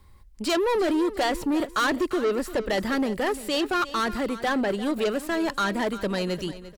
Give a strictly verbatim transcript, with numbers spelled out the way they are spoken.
జమ్మూ మరియు కాశ్మీర్ ఆర్థిక వ్యవస్థ ప్రధానంగా సేవా ఆధారిత మరియు వ్యవసాయ ఆధారితమైనది.